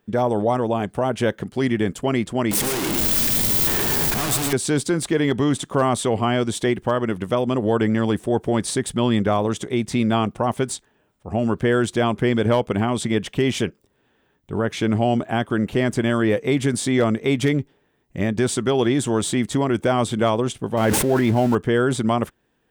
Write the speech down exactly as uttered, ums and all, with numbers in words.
dollar waterline project completed in twenty twenty-three. Housing assistance getting a boost across Ohio. The State Department of Development awarding nearly four point six million dollars to eighteen nonprofits for home repairs, down payment help, and housing education. Direction Home Akron-Canton Area Agency on Aging and Disabilities will receive two hundred thousand dollars to provide forty home repairs and modifications.